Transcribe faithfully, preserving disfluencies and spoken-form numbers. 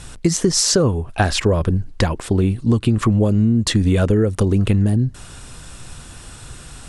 "Is this so?" asked Robin, doubtfully, looking from one to the other of the Lincoln men.